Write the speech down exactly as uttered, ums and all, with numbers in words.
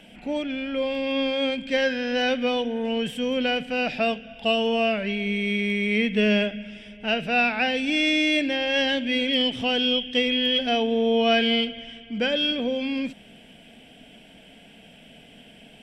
كل كذب الرسل فحق وعيد أفعينا بالخلق الأول بل هم